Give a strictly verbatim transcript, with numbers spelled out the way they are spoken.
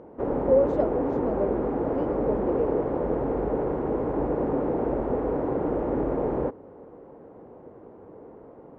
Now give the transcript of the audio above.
ಕೋಶ ಊಷ್ಮಗಳು ಉಳಿದುಕೊಂಡಿವೆ.